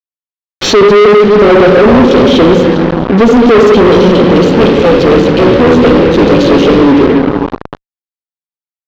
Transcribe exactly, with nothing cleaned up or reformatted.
Scheduled for the only sections, visitors can enter the state photos and post them to their social media.